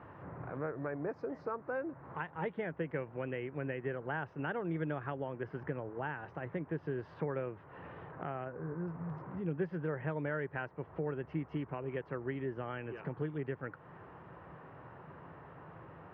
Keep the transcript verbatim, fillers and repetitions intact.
Am I, am I missing something? I, I can't think of when they when they did it last, and I don't even know how long this is going to last. I think this is sort of, uh, you know, this is their Hail Mary pass before the T T probably gets a redesign. It's yeah. completely different.